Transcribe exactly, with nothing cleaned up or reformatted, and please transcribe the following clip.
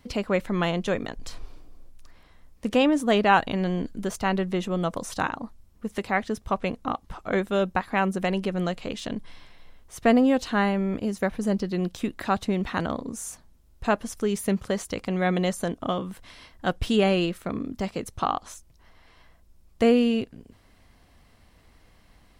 take away from my enjoyment. The game is laid out in the standard visual novel style, with the characters popping up over backgrounds of any given location. Spending your time is represented in cute cartoon panels, purposefully simplistic and reminiscent of a P A from decades past. They